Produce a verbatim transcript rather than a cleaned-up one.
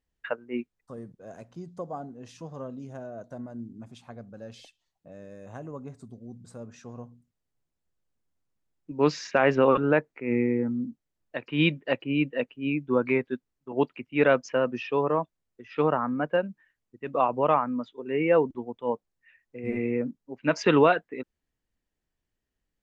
خليك. طيب أكيد طبعا الشهرة ليها تمن، مفيش حاجة ببلاش. آه، هل واجهت ضغوط بسبب الشهرة؟ بص، عايز اقول لك آم، اكيد اكيد اكيد واجهت ضغوط كتيره بسبب الشهره. الشهره عامه بتبقى عباره عن مسؤوليه وضغوطات. مم. آم، وفي نفس الوقت